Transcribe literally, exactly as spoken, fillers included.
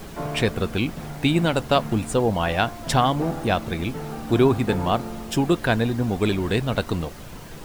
ക്ഷേത്രത്തിൽ തീനടത്ത ഉത്സവമായ ഛാമു യാത്രയിൽ പുരോഹിതന്മാർ ചുടുകനലിനു മുകളിലൂടെ നടക്കുന്നു.